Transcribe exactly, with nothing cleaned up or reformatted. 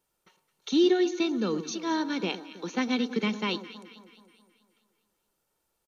黄色い線の内側までお下がりください。